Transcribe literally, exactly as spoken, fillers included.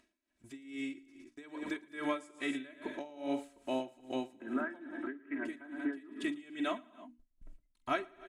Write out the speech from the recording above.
The there, there, there was a lack of of of. The line is breaking. Can, can, can you hear me now? Hi.